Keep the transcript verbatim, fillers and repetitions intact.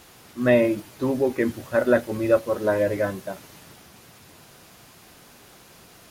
May tuvo que empujar la comida por la garganta.